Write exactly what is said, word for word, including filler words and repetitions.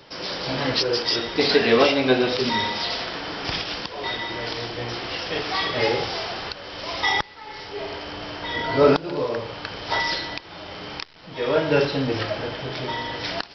प्रत्यक्ष देवाने दर्शन जेवण दर्शन दिलं.